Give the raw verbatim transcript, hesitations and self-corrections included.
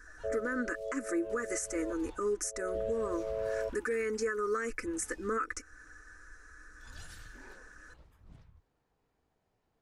Remember every weather stain on the old stone wall, the grey and yellow lichens that marked it.